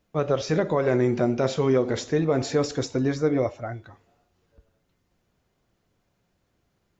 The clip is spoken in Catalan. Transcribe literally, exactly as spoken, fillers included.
La tercera colla en intentar assolir el castell van ser els Castellers de Vilafranca.